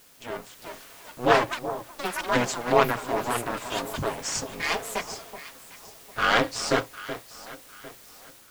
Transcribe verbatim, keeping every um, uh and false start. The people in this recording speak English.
Wonderful. It's a wonderful, wonderful place. Alright, so